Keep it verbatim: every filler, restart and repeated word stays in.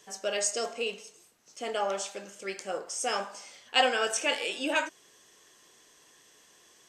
but I still paid ten dollars for the three Cokes. So, I don't know, it's kind of, you have